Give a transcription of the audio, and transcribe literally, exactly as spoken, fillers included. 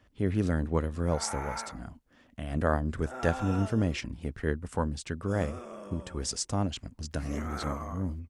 Here he learned whatever else there was to know, and, armed with definite information, he appeared before Mister Gray, who, to his astonishment, was dining in his own room.